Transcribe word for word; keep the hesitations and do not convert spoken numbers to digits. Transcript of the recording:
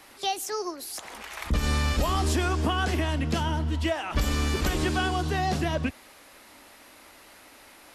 Jesús.